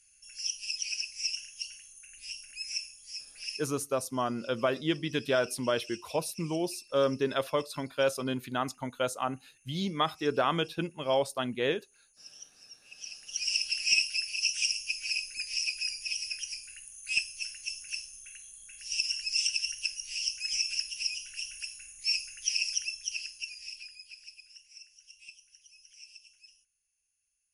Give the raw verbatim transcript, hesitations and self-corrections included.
Ist es, dass man, weil ihr bietet ja zum Beispiel kostenlos ähm, den Erfolgskongress und den Finanzkongress an. Wie macht ihr damit hinten raus dann Geld?